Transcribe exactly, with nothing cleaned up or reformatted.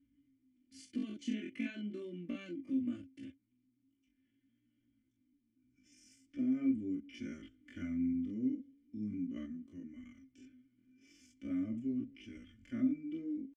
Sto cercando un bancomat. Stavo cercando un bancomat. Stavo cercando